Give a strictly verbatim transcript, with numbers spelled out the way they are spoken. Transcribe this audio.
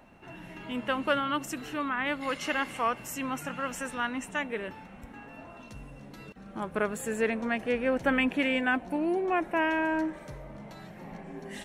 Então, quando eu não consigo filmar, eu vou tirar fotos e mostrar pra vocês lá no Instagram. Ó, pra vocês verem como é que eu também queria ir na Puma, tá?